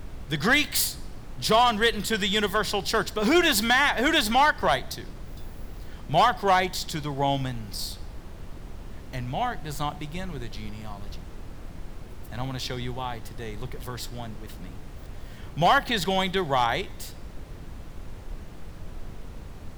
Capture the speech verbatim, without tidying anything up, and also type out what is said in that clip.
The Greeks, John written to the universal church. But who does, Ma- who does Mark write to? Mark writes to the Romans. And Mark does not begin with a genealogy. And I want to show you why today. Look at verse one with me. Mark is going to write